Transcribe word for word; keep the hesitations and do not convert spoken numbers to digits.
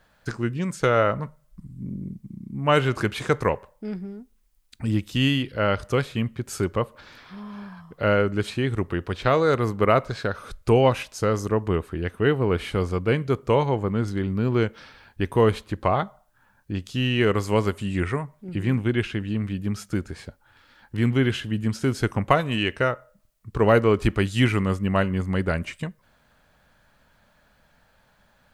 Циклодін – це ну, майже такий психотроп, угу. який е, хтось їм підсипав е, для всієї групи. І почали розбиратися, хто ж це зробив. І як виявилося, що за день до того вони звільнили якогось тіпа, який розвозив їжу, угу. і він вирішив їм відімститися. Він вирішив відімститися компанії, яка провайдила типу, їжу на знімальні з майданчиків.